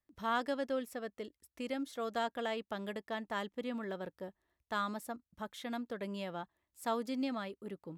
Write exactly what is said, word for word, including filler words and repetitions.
ഭാഗവതോത്സവത്തിൽ സ്ഥിരം ശ്രോതാക്കളായി പങ്കെടുക്കാൻ താൽപര്യമുള്ളവർക്ക് താമസം ഭക്ഷണം തുടങ്ങിയവ സൗജന്യമായി ഒരുക്കും